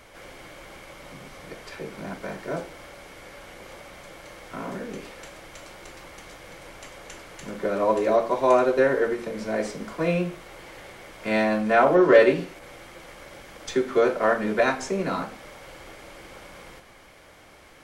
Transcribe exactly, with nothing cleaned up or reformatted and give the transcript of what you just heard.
Tighten that back up. Alrighty. We've got all the alcohol out of there. Everything's nice and clean. And now we're ready to put our new vaccine on.